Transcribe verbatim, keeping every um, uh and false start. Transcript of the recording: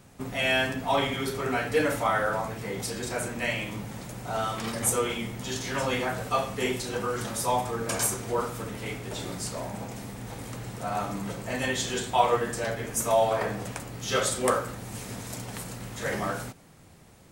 and all you do is put an identifier on the cage, so it just has a name. Um, and so you just generally have to update to the version of software that has support for the cape that you install. Um, and then it should just auto-detect and install and just work. Trademark.